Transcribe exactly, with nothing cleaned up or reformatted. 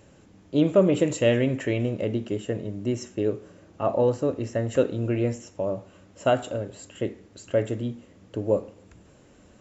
information sharing training education in this field are also essential ingredients for such a strategy to work